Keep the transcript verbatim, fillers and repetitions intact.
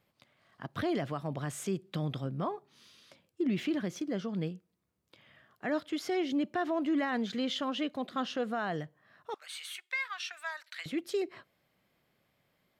Après l'avoir embrassé tendrement, il lui fit le récit de la journée. « Alors tu sais, je n'ai pas vendu l'âne, je l'ai échangé contre un cheval. »« Oh, ben c'est super un cheval, très utile. »